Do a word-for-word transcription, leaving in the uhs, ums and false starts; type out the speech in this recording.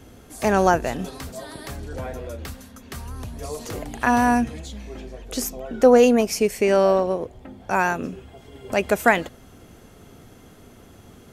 and eleven. Uh, just the way he makes you feel um, like a friend.